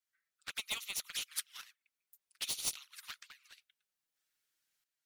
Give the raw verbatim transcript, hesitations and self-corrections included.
I mean, the obvious question is why? Just to start with quite plainly.